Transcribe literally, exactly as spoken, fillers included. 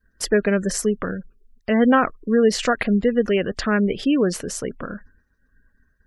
spoken of the sleeper. It had not really struck him vividly at the time that he was the sleeper.